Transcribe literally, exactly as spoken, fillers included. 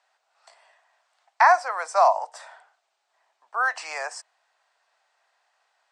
As a result, Bergius